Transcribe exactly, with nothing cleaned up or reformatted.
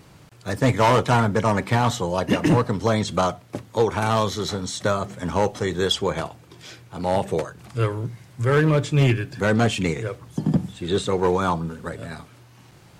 I think all the time I've been on the council, I've got more complaints about old houses and stuff, and hopefully this will help. I'm all for it. They're very much needed. Very much needed. Yep. She's just overwhelmed right yep. now.